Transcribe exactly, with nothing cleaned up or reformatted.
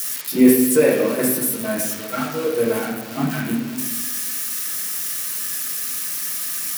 Y es cero, este es la escalando de la hermana.